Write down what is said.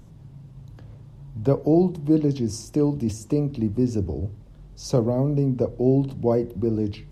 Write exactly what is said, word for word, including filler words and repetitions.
The old village is still distinctly visible, surrounding the old white village